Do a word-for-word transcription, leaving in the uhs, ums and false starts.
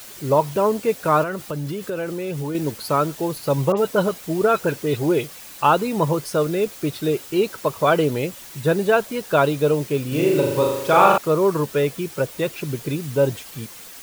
Lockdown के कारण पंजीकरण में हुए नुकसान को संभवतः पूरा करते हुए आदि महोत्सव ने पिछले एक पखवाड़े में जनजातीय कारीगरों के लिए लगभग चार करोड़ रुपए की प्रत्यक्ष बिक्री दर्ज की।